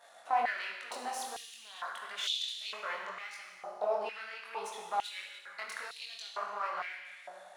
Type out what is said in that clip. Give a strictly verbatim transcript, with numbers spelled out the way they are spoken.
Finally, put in a smush pot with a sheet of paper in the bottom. All evenly greased with butter, and cook in a double boiler.